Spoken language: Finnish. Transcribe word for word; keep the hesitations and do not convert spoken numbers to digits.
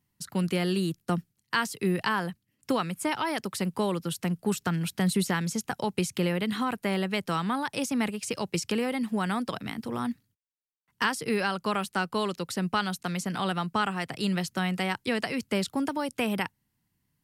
Kuntien liitto S Y L tuomitsee ajatuksen koulutusten kustannusten sysäämisestä opiskelijoiden harteille vetoamalla esimerkiksi opiskelijoiden huonoon toimeentuloon. S Y L korostaa koulutuksen panostamisen olevan parhaita investointeja, joita yhteiskunta voi tehdä